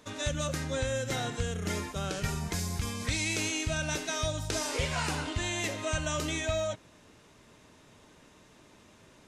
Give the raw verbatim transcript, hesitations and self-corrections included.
que los pueda derrotar. ¡Viva la causa! ¡Viva! ¡Viva la unión!